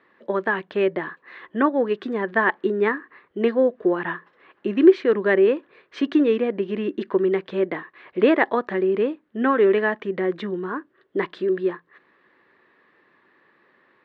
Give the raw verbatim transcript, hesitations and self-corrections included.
o thaa kenda, no gũgĩkinya thaa inya nĩ gũkwara. Ithimi cia ũrugarĩ cikinyĩire digrii ikũmi na kenda. Rĩera o ta rĩrĩ no rĩo rĩgatinda Juma na Kiumia.